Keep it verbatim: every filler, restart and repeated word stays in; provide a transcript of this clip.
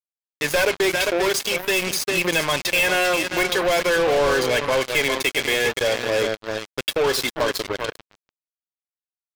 Is that a big four-ski thing, even in Montana, winter weather, or is it like, well, we can't even take advantage of like the touristy parts of winter?